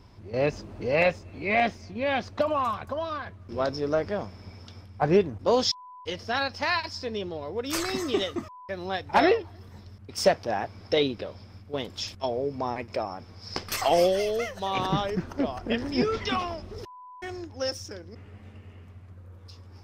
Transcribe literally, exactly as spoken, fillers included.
Yes, yes, yes, yes. Come on, come on. Why'd you let go? I didn't. Bullshit. It's not attached anymore. What do you mean you didn't f***ing let go? I didn't. Accept that. There you go. Winch. Oh my god. Oh my god. If you don't f***ing listen.